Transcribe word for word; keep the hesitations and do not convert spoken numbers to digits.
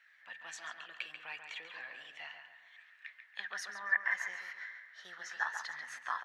but was not looking right through her either. It was more as if he was lost in his thoughts.